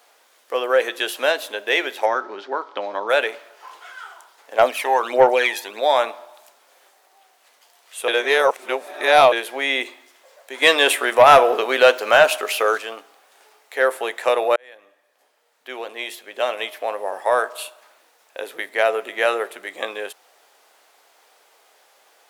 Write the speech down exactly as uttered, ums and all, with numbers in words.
Brother Ray had just mentioned that David's heart was worked on already. And I'm sure in more ways than one. So there, yeah, as we begin this revival, that we let the master surgeon carefully cut away and do what needs to be done in each one of our hearts as we've gathered together to begin this